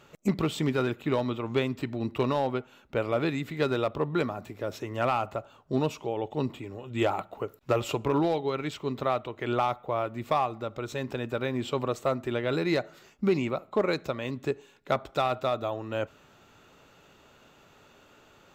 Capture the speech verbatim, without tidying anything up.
in prossimità del chilometro venti punto nove per la verifica della problematica segnalata, uno scolo continuo di acque. Dal sopralluogo è riscontrato che l'acqua di falda presente nei terreni sovrastanti la galleria veniva correttamente captata da un